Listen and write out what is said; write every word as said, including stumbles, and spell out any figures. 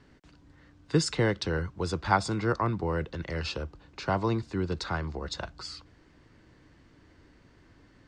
This character was a passenger on board an airship traveling through the time vortex.